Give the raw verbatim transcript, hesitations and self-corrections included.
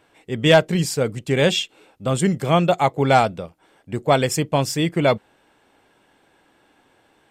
et Béatrice Guterres dans une grande accolade. De quoi laisser penser que la